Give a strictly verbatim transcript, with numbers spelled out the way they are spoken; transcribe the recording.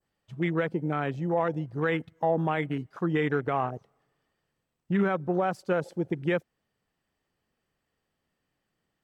We recognize you are the great, almighty Creator God. You have blessed us with the gift